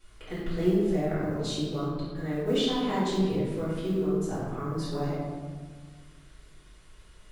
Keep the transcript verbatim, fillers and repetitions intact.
And plain fare are all she want, and I wish I had you here for a few months out of harm's way."